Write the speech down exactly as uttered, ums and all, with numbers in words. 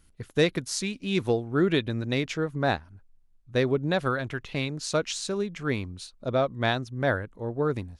If they could see evil rooted in the nature of man, they would never entertain such silly dreams about man's merit or worthiness.